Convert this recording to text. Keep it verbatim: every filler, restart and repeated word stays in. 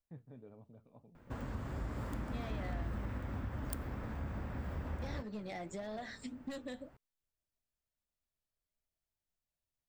Udah lama nggak ngomong. Ya ya. Ya begini aja lah.